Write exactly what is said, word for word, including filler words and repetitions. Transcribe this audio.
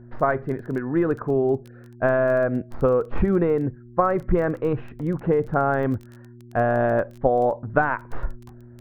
exciting. It's going to be really cool. Um, so tune in five p m ish U K time uh, for that.